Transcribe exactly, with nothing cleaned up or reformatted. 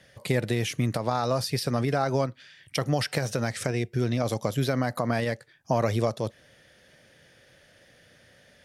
kérdés, mint a válasz, hiszen a világon csak most kezdenek felépülni azok az üzemek, amelyek arra hivatott,